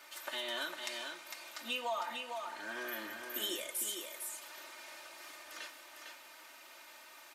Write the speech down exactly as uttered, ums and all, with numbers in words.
Am. Am. You are. You are. Mm. He is. He is.